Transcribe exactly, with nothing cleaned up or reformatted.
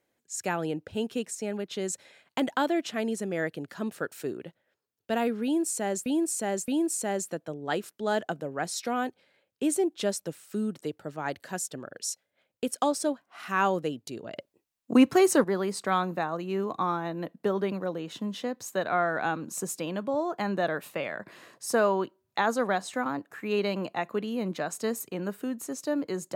scallion pancake sandwiches, and other Chinese-American comfort food. But Irene says, Irene says, Irene says that the lifeblood of the restaurant isn't just the food they provide customers. It's also how they do it. We place a really strong value on building relationships that are um, sustainable and that are fair. So as a restaurant, creating equity and justice in the food system is